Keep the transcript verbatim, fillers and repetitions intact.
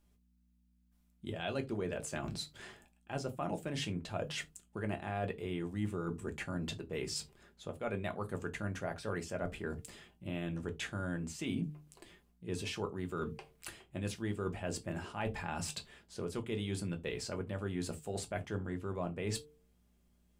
Yeah, I like the way that sounds. As a final finishing touch, we're going to add a reverb return to the bass. So I've got a network of return tracks already set up here, and return C is a short reverb. And this reverb has been high passed, so it's okay to use in the bass. I would never use a full spectrum reverb on bass,